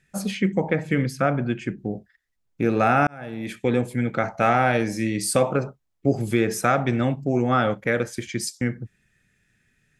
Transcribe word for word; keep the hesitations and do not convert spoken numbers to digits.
assistir qualquer filme, sabe? Do tipo, ir lá e escolher um filme no cartaz e só pra, por ver, sabe? Não por um, ah, eu quero assistir esse filme.